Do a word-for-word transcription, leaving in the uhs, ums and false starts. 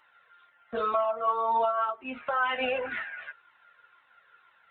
Tomorrow I'll be fighting.